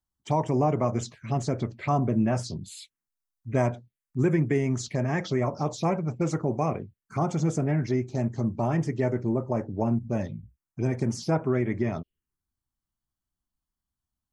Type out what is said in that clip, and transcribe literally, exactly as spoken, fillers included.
talks a lot about this concept of combinescence, that living beings can actually, outside of the physical body, consciousness and energy can combine together to look like one thing, and then it can separate again.